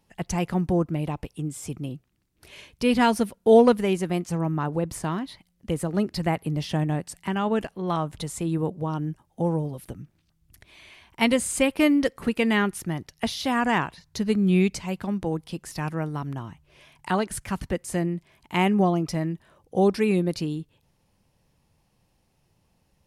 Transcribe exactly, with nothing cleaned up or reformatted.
a Take On Board meetup in Sydney. Details of all of these events are on my website. There's a link to that in the show notes, and I would love to see you at one or all of them. And a second quick announcement, a shout out to the new Take On Board Kickstarter alumni, Alex Cuthbertson, Anne Wallington, Audrey Umity,